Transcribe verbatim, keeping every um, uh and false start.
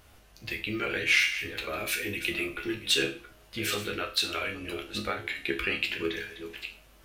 Der Gimeresch entwarf eine Gedenkmünze, die von der Nationalen Notenbank geprägt wurde.